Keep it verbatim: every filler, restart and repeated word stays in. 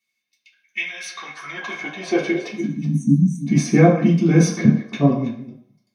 Innes komponierte für diese fiktiven Inseln, die sehr Beatlesque klangen.